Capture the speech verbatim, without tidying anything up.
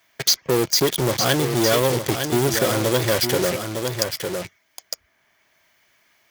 Es produzierte noch einige Jahre Objektive für andere Hersteller.